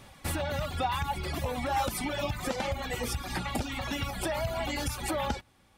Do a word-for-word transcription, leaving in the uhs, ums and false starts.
Survive or else we'll vanish, completely vanish from